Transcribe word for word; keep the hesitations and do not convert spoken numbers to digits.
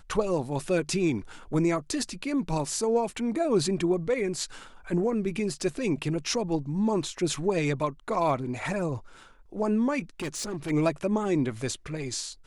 twelve or thirteen, when the artistic impulse so often goes into abeyance, and one begins to think in a troubled, monstrous way about God and hell, one might get something like the mind of this place.